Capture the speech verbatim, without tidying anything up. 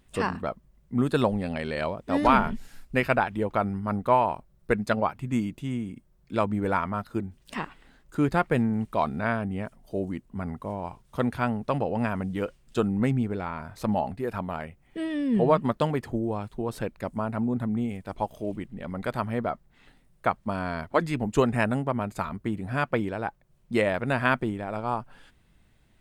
จนแบบไม่รู้จะลงยังไงแล้วแต่ว่าในขณะเดียวกันมันก็เป็นจังหวะที่ดีที่เรามีเวลามากขึ้นค่ะคือถ้าเป็นก่อนหน้านี้โควิดมันก็ค่อนข้างต้องบอกว่างานมันเยอะจนไม่มีเวลาสมองที่จะทำอะไรเพราะว่ามันต้องไปทัวร์ทัวร์เสร็จกลับมาทำนู่นทำนี่แต่พอโควิดเนี่ยมันก็ทำให้แบบกลับมาเพราะจริงผมชวนแทนตั้งประมาณสามปีถึงห้าปีแล้วแหละแย่ไปนะห้าปีแล้วแล้วก็